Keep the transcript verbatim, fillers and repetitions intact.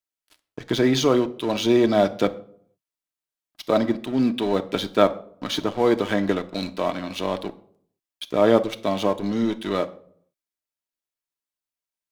Ehkä se iso juttu on siinä, että musta ainakin tuntuu, että sitä, sitä hoitohenkilökuntaa niin on saatu, sitä ajatusta on saatu myytyä